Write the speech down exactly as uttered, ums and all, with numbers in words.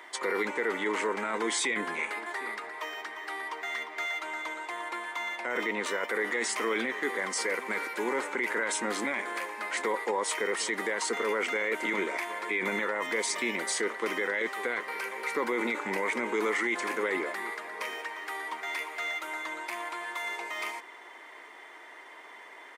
В интервью журналу «семь дней». Организаторы гастрольных и концертных туров прекрасно знают, что Оскар всегда сопровождает Юля, и номера в гостиницах подбирают так, чтобы в них можно было жить вдвоем.